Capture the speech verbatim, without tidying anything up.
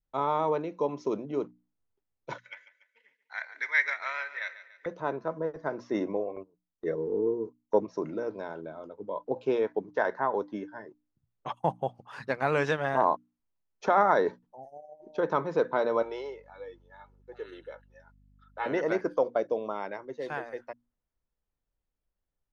อ่าวันนี้กรมศุลหยุดอ่ะหรือไม่ก็เออเนี่ยไม่ทันครับไม่ทันสี่โมงเดี๋ยวกรมศุลเลิกงานแล้วแล้วก็บอกโอเคผมจ่ายค่าโอทีให้โอ้โหอย่างนั้นเลยใช่ไหมฮะก็ใช่อ๋อช่วยทำให้เสร็จภายในวันนี้อะไรอย่างเงี้ยมันก็จะมีแบบเนี้ยแต่อันนี้อันนี้คือตรงไปตรงมานะไม่ใช่ใช่ไม่ใช่